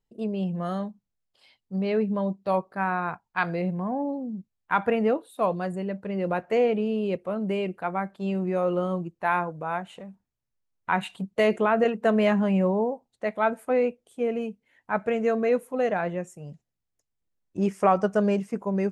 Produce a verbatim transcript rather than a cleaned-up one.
e minha irmã. Meu irmão toca. Ah, meu irmão aprendeu só, mas ele aprendeu bateria, pandeiro, cavaquinho, violão, guitarra, baixa. Acho que teclado ele também arranhou. Teclado foi que ele aprendeu meio fuleiragem, assim. E flauta também ele ficou meio